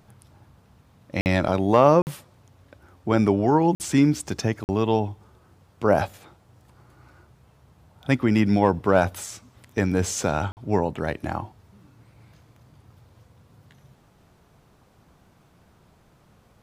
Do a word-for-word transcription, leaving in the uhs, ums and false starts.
And I love when the world seems to take a little breath. I think we need more breaths in this uh, world right now.